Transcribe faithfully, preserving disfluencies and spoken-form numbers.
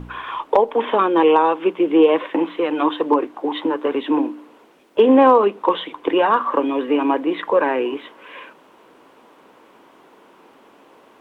όπου θα αναλάβει τη διεύθυνση ενός εμπορικού συνεταιρισμού. Είναι ο εικοσιτριάχρονος Διαμαντής Κοραής,